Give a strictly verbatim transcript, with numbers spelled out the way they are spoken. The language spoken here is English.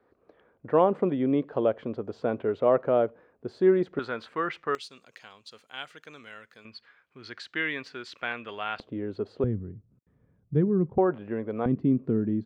Drawn from the unique collections of the Center's archive, the series presents first-person accounts of African Americans whose experiences spanned the last years of slavery. They were recorded during the nineteen thirties